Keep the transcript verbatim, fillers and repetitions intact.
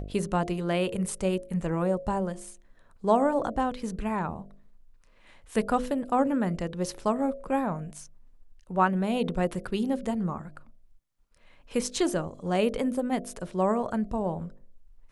His body lay in state in the royal palace, laurel about his brow, the coffin ornamented with floral crowns, one made by the Queen of Denmark. His chisel laid in the midst of laurel and palm,